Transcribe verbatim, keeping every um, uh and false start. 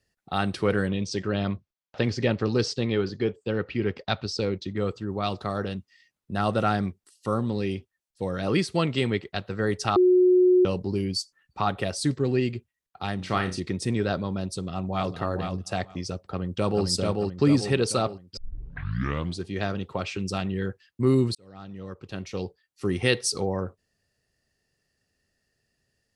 on Twitter and Instagram. Thanks again for listening. It was a good therapeutic episode to go through wildcard. And now that I'm firmly, for at least one game week, at the very top of Blues Podcast Super League, I'm trying to continue that momentum on wildcard and attack these upcoming doubles. So double, please hit us up if you have any questions on your moves or on your potential free hits or